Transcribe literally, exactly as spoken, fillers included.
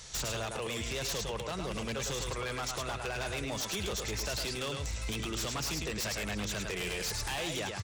de la provincia soportando numerosos problemas con la plaga de mosquitos, que está siendo incluso más intensa que en años anteriores. A ella